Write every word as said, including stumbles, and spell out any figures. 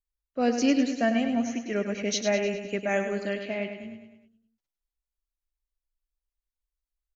بازی دوستانه مفیدی رو با کشورهای دیگه برگزار کردیم.